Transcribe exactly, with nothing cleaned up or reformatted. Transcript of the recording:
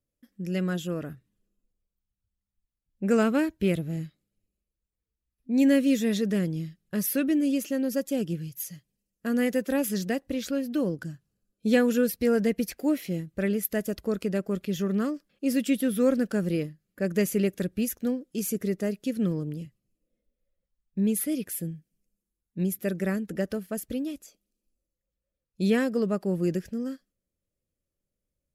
для мажора. Глава первая. Ненавижу ожидание, особенно если оно затягивается. А на этот раз ждать пришлось долго. Я уже успела допить кофе, пролистать от корки до корки журнал, изучить узор на ковре, когда селектор пискнул, и секретарь кивнула мне. «Мисс Эриксон, мистер Грант готов вас принять». Я глубоко выдохнула.